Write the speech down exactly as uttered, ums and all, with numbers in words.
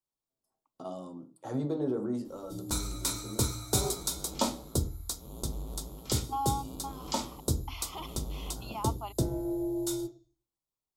Um, have you been to the re- uh, the recently? Um, yeah, but.